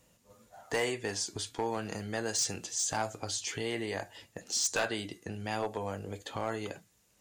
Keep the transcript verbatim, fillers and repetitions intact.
Davis was born in Millicent, South Australia and studied in Melbourne, Victoria.